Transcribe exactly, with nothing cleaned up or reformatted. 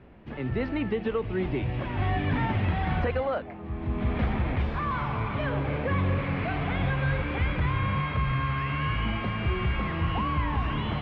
in Disney Digital three D. Take a look.